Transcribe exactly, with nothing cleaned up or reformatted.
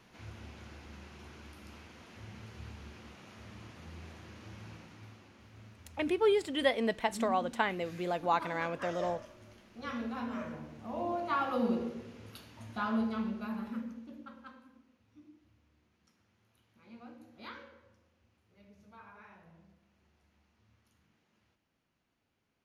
And people used to do that in the pet store all the time. They would be like walking around with their little...